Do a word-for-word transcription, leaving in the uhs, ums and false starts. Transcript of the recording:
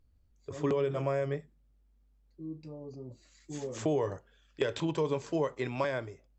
The full hole in Miami? two thousand four. Four. Yeah, two thousand four in Miami.